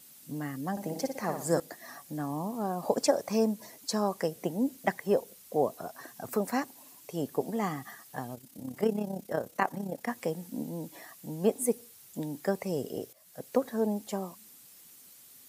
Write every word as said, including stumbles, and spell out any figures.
mà mang tính chất thảo dược, nó hỗ trợ thêm cho cái tính đặc hiệu của phương pháp, thì cũng là uh, gây nên uh, tạo nên những các cái miễn dịch cơ thể tốt hơn cho